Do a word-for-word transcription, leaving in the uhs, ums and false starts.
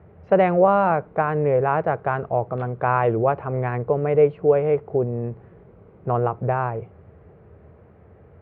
แสดงว่าการเหนื่อยล้าจากการออกกำลังกายหรือว่าทำงานก็ไม่ได้ช่วยให้คุณนอนหลับได้